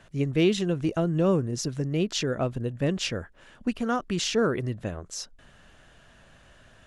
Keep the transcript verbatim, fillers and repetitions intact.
The invasion of the unknown is of the nature of an adventure. We cannot be sure in advance.